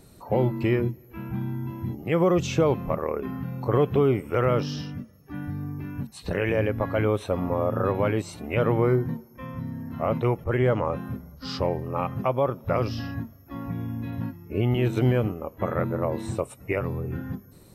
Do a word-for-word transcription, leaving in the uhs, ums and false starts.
холке не выручал порой крутой вираж. Стреляли по колесам, рвались нервы, а ты упрямо шел на абордаж и неизменно пробирался в первый.